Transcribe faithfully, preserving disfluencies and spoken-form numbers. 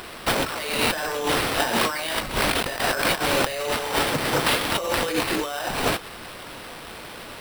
a federal uh, grant that are coming available, hopefully to us.